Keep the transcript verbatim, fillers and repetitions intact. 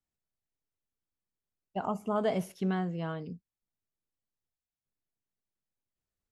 Ve asla da eskimez yani.